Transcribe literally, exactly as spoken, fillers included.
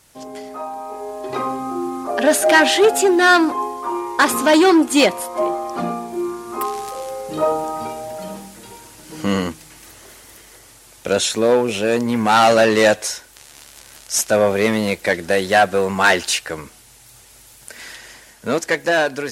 Расскажите нам о своем детстве. Хм. Прошло уже немало лет с того времени, когда я был мальчиком. Ну вот когда друзья...